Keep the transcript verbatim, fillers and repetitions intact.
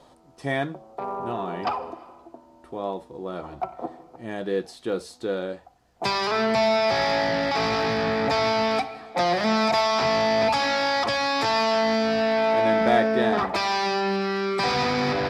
ten, nine, twelve, eleven. And it's just... Uh, and then back down.